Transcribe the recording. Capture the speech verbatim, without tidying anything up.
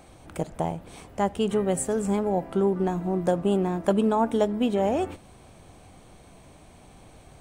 करता है, ताकि जो वेसल्स हैं वो ऑक्लूड ना हो, दबे ना, कभी नॉट लग भी जाए